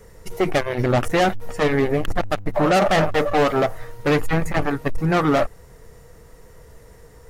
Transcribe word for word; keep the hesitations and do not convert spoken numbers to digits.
Dice que en el glaciar se evidencia particularmente por la presencia del vecino glaciar